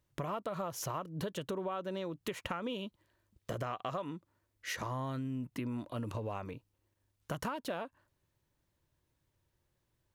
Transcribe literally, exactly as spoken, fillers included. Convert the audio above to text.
प्रातः सार्धचतुर्वादने उत्तिष्ठामि तदा अहं शान्तिम् अनुभवामि, तथा च